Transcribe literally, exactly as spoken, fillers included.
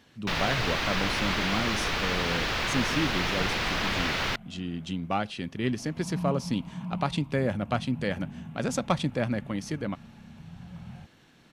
do bairro acabam sendo mais é, sensíveis a esse tipo de, de, de embate entre eles. Sempre se fala assim, a parte interna, a parte interna. Mas essa parte interna é conhecida, é